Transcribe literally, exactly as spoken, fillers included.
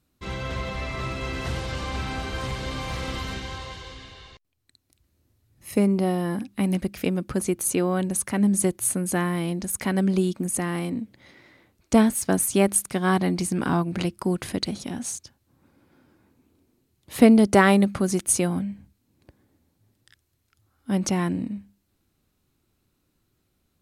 Finde eine bequeme Position, das kann im Sitzen sein, das kann im Liegen sein. Das, was jetzt gerade in diesem Augenblick gut für dich ist. Finde deine Position und dann